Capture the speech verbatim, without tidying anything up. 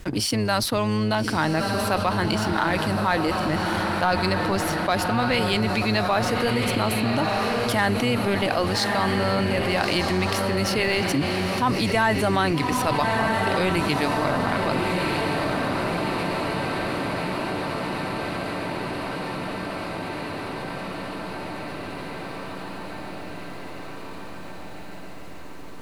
İşimden, sorumluluğumdan kaynaklı sabah hani işimi erken halletme, daha güne pozitif başlama ve yeni bir güne başladığın için aslında kendi böyle alışkanlığın ya da ya edinmek istediğin şeyler için tam ideal zaman gibi sabah vakti. Öyle geliyor bu aralar bana.